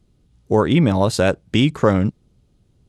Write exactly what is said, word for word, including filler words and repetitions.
or email us at b crone